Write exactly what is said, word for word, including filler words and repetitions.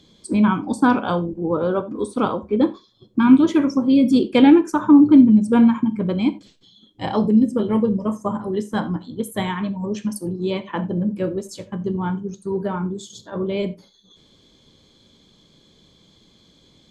مسؤولين عن أسر أو رب أسرة أو كده ما عندوش الرفاهية دي. كلامك صح، ممكن بالنسبة لنا احنا كبنات او بالنسبه للراجل مرفه او لسه ما لسه يعني ما هوش مسؤوليات، حد ما اتجوزش، حد ما عندوش زوجه، ما عندوش اولاد،